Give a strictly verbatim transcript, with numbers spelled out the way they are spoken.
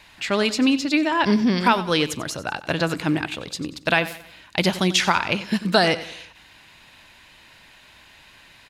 naturally to me to do that. Mm-hmm. Probably it's more so that, that it doesn't come naturally to me. But I've, I definitely try. But